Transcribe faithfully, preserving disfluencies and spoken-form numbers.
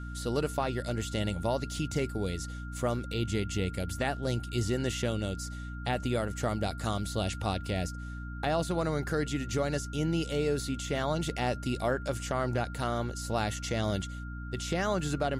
solidify your understanding of all the key takeaways from A J Jacobs. That link is in the show notes at theartofcharm.com slash podcast. I also want to encourage you to join us in the A O C Challenge at theartofcharm.com slash challenge. The challenge is about